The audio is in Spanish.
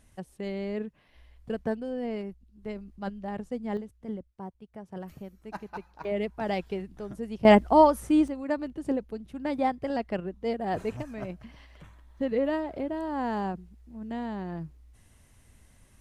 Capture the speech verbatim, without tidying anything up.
hacer, tratando de, de mandar señales telepáticas a la gente que te quiere para que entonces dijeran, oh, sí, seguramente se le ponchó una llanta en la carretera, déjame. Era, era una,